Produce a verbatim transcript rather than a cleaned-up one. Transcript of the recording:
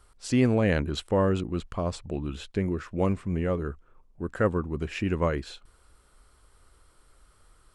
Sea and land, as far as it was possible to distinguish one from the other, were covered with a sheet of ice.